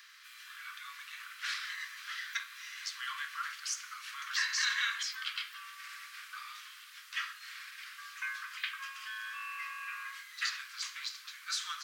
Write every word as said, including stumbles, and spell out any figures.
gonna do them again. Because we only practiced about five or six times. um, just get this piece to do. This one's